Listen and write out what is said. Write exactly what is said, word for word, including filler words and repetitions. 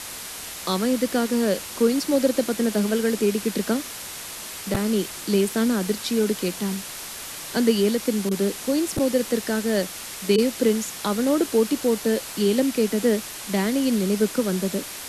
அவன் எதுக்காக குயின்ஸ் மோதிரத்தை பத்தின தகவல்களை தேடிக்கிட்டு இருக்கான்? டேனி லேசான அதிர்ச்சியோடு கேட்டான். அந்த ஏலத்தின் போது குயின்ஸ் மோதிரத்திற்காக தேவ் பிரின்ஸ் அவனோடு போட்டி போட்டு ஏலம் கேட்டது டேனியின் நினைவுக்கு வந்தது.